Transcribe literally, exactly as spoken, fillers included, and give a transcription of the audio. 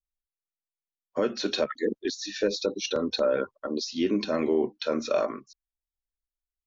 Heutzutage ist sie fester Bestandteil eines jeden Tango-Tanzabends.